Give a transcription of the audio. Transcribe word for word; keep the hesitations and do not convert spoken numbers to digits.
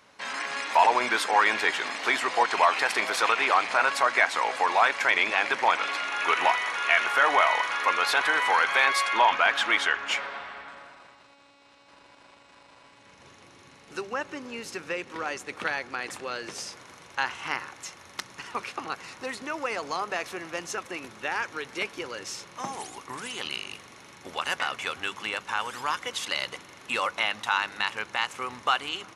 Following this orientation, please report to our testing facility on planet Sargasso for live training and deployment. Good luck and farewell from the Center for Advanced Lombax Research. The weapon used to vaporize the Cragmites was a hat. Oh, come on. There's no way a Lombax would invent something that ridiculous. Oh, really? What about your nuclear-powered rocket sled? Your antimatter bathroom buddy?